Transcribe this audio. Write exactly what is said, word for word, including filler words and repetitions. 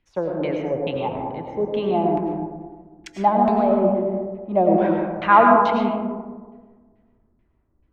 survey is looking at. It's looking at not only, you know, how you change